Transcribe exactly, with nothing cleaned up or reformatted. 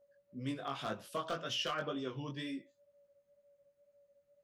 من أحد، فقط الشعب اليهودي